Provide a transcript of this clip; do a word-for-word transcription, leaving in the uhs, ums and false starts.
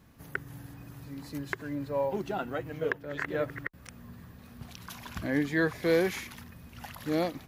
You see the screen's all... Oh, John, right in the middle. Yep. There's your fish. Yep.